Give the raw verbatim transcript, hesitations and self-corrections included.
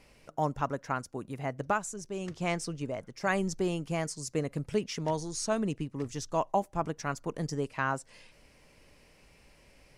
On public transport, you've had the buses being cancelled, you've had the trains being cancelled, it's been a complete schmozzle. So many people have just got off public transport into their cars.